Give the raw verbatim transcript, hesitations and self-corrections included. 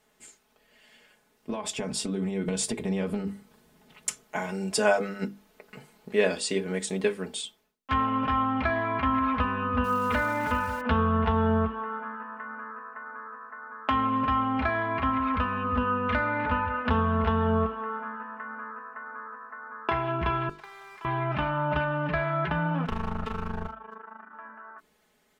Last chance saloon here, we're going to stick it in the oven and um, yeah, see if it makes any difference.